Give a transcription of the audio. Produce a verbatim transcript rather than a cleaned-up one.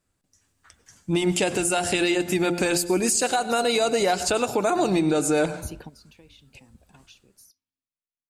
نیمکت ذخیره تیم پرسپولیس چقدر منو یاد یخچال خونمون میندازه.